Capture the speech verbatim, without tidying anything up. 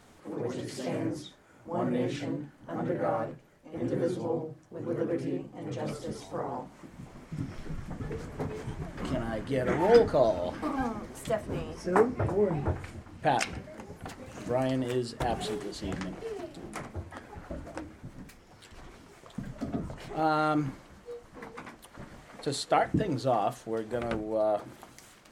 for which it stands, one nation, under God, indivisible, with liberty and justice for all. Can I get a roll call? Stephanie. Sue. Gordon. Pat. Brian is absent this evening. Um, to start things off, we're going to uh,